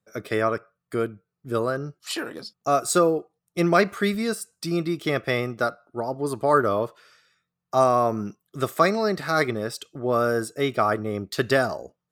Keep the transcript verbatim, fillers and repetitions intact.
a chaotic good villain. Sure, I guess. Uh, so in my previous D and D campaign that Rob was a part of, um, the final antagonist was a guy named Tadel.